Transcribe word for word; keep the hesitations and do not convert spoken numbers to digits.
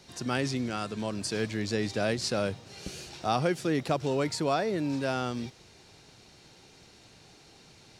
It's amazing uh, the modern surgeries these days. So uh, hopefully a couple of weeks away, and um,